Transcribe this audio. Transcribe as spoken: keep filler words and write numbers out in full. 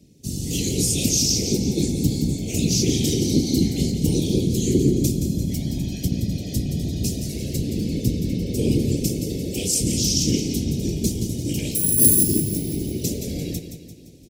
Освященный.